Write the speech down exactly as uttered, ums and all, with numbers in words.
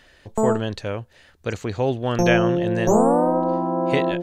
portamento. But if we hold one down and then hit